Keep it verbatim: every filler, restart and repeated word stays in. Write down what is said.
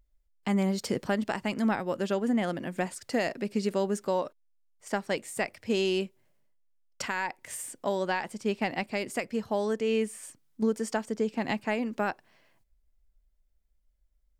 and then I just took the plunge. But I think no matter what, there's always an element of risk to it, because you've always got stuff like sick pay, tax, all of that to take into account, sick pay, holidays, loads of stuff to take into account. But